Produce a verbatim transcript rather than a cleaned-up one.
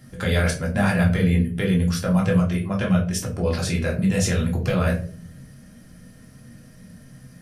jotka järjestävät, nähdään pelin, pelin niin kuin sitä matemati, matemaattista puolta siitä, että miten siellä niin kuin pelaajat